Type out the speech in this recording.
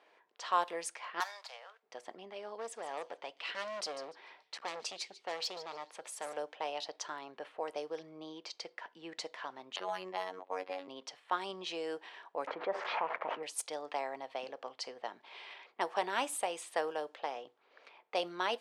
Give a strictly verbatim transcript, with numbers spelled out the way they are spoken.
Toddlers can do, doesn't mean they always will, but they can do twenty to thirty minutes of solo play at a time before they will need to you to come and join them, or they'll need to find you, or to just check that you're still there and available to them. Now, when I say solo play, they might